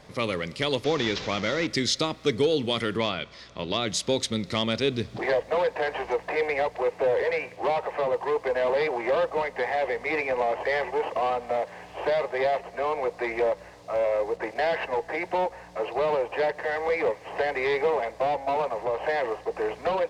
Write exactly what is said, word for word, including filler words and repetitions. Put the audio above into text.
Rockefeller in California's primary to stop the Goldwater drive. A large spokesman commented, "We have no intentions of teaming up with uh, any Rockefeller group in L A. We are going to have a meeting in Los Angeles on uh, Saturday afternoon with the uh, uh, with the national people, as well as Jack Kernley of San Diego and Bob Mullen of Los Angeles. But there's no